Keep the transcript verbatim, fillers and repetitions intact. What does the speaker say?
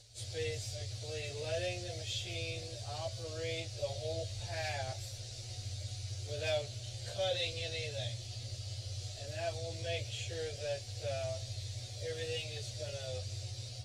Basically letting the machine operate the whole path without cutting anything, and that will make sure that uh, everything is going to